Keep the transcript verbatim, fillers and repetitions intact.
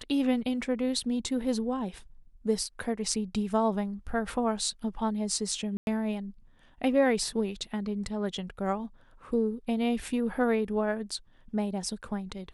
even introduce me to his wife, this courtesy devolving perforce upon his sister Marian, a very sweet and intelligent girl, who, in a few hurried words, made us acquainted.